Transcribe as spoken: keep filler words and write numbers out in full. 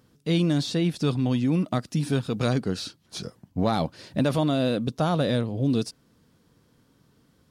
eenenzeventig miljoen actieve gebruikers. Zo. Wauw. En daarvan uh, betalen er honderd